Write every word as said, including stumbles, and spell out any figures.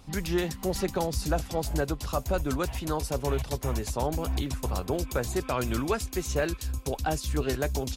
Budget, conséquence, la France n'adoptera pas de loi de finances avant le trente et un décembre. Il faudra donc passer par une loi spéciale pour assurer la continuité